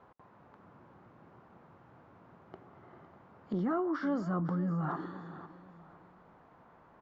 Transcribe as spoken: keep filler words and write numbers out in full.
Я уже забыла.